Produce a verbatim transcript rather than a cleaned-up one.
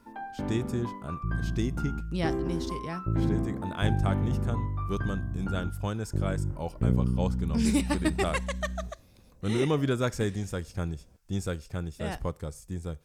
stetig, an, stetig, ja, nee, ste- ja. stetig an einem Tag nicht kann, wird man in seinen Freundeskreis auch einfach rausgenommen für den Tag. Wenn du immer wieder sagst, hey, Dienstag, ich kann nicht, Dienstag, ich kann nicht, da ja. ist Podcast, Dienstag,